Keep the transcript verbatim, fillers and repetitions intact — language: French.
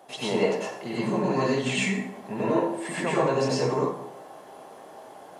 Finette. Et vous, mademoiselle Dutu? Non, future madame Sapolo.